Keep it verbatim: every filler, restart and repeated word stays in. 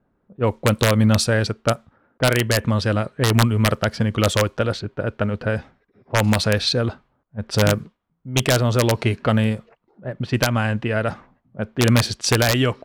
joukkueen toiminnassa edes, että Gary Bettman siellä ei mun ymmärtääkseni kyllä soittele sitten, että nyt hei, homma seis siellä. Että se, mikä se on se logiikka, niin sitä mä en tiedä. Että ilmeisesti siellä ei ole